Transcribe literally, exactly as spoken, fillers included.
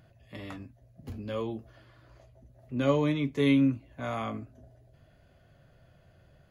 and know know anything um,